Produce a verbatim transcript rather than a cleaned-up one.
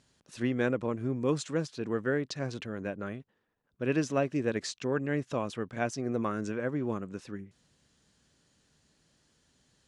The three men upon whom most rested were very taciturn that night, but it is likely that extraordinary thoughts were passing in the minds of every one of the three.